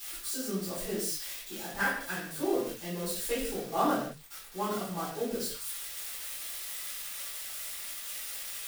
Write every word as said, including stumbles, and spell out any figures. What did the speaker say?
Citizens of his, he attacked and killed a most faithful Brahmin, one of my oldest.